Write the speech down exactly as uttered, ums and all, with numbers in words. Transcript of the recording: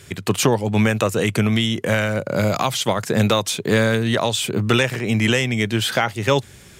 tot zorg op het moment dat de economie uh, uh, afzwakt en dat uh, je als belegger in die leningen dus graag je geld